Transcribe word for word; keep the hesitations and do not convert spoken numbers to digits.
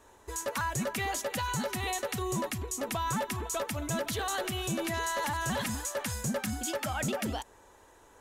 orchestra में तू बाबू टप नचनिया रिकॉर्डिंग